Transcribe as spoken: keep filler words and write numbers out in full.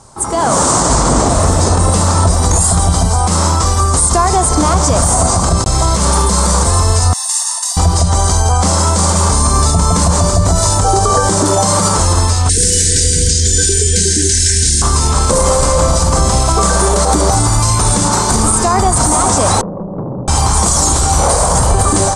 Let's go. Stardust Magic. Stardust Magic.